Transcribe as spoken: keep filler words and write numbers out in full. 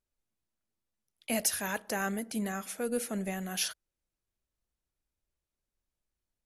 Er trat damit die Nachfolge von Werner Schramm